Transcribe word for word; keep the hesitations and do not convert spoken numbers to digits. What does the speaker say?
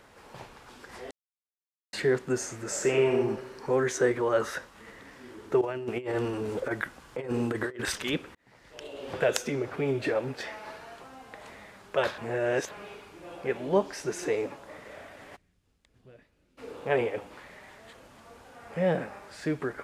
Not sure if this is the same motorcycle as the one in a, in The Great Escape that Steve McQueen jumped, but uh, it looks the same. But anyhow, yeah, super cool.